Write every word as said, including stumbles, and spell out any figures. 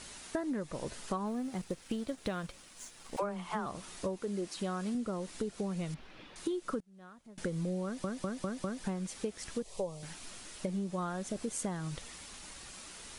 thunderbolt fallen at the feet of Dantes, or hell opened its yawning gulf before him. He could not have been more or, or, or, or transfixed with horror than he was at the sound.